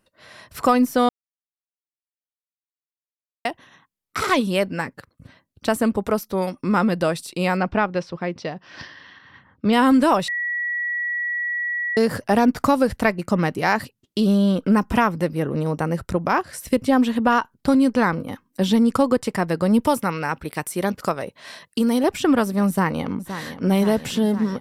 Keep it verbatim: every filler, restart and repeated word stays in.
W końcu a jednak czasem po prostu mamy dość i ja naprawdę, słuchajcie, miałam dość w tych randkowych tragikomediach i naprawdę wielu nieudanych próbach stwierdziłam, że chyba to nie dla mnie, że nikogo ciekawego nie poznam na aplikacji randkowej. I najlepszym rozwiązaniem, Zaniem, najlepszym... Zaniem,